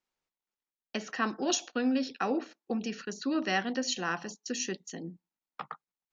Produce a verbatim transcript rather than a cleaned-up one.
Es kam ursprünglich auf, um die Frisur während des Schlafes zu schützen.